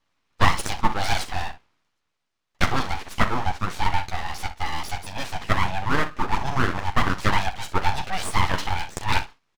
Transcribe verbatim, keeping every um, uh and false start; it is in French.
c'est propositif. Et oui, justement, on peut le faire avec euh, cette, euh, cette idée, cette idée, on n'a pas réussi à gagner plus pour gagner plus, ça, je pense.